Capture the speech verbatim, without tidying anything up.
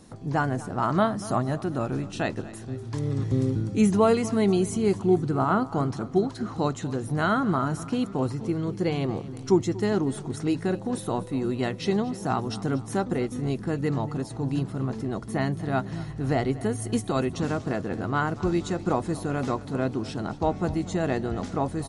Danas za vama Sonja Todorović-Šegrt. Izdvojili smo emisije Klub dva, Kontraput, Hoću da zna, Maske i Pozitivnu tremu. Čućete rusku slikarku Sofiju Ječinu, Savu Štrbca, predsjednika Demokratskog informativnog centra Veritas, istoričara Predraga Markovića, profesora doktora Dušana Popadića, redovnog profesora